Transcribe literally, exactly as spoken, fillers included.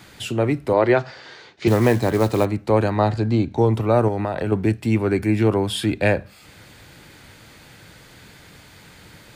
sulla vittoria. Finalmente è arrivata la vittoria martedì contro la Roma e l'obiettivo dei grigiorossi è